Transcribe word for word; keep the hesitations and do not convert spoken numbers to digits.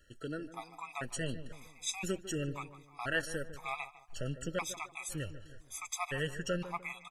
이끄는 단체인 신속지원 알에스에프가 전투가 있으며 대휴전